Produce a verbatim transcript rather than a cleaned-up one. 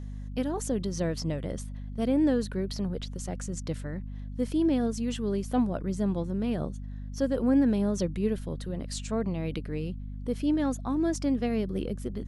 It also deserves notice that in those groups in which the sexes differ, the females usually somewhat resemble the males, so that when the males are beautiful to an extraordinary degree, the females almost invariably exhibit